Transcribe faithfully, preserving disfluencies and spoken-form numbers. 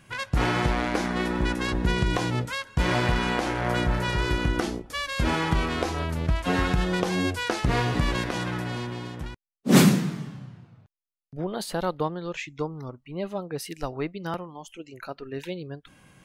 Bună seara, doamnelor și domnilor! Bine v-am găsit la webinarul nostru din cadrul evenimentului